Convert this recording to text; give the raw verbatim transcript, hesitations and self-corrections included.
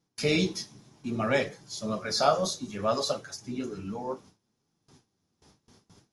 Kate y Marek son apresados y llevados al castillo del Lord.